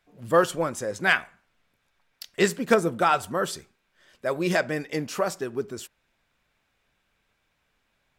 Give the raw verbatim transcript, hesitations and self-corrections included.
Verse one says, now, it's because of God's mercy that we have been entrusted with this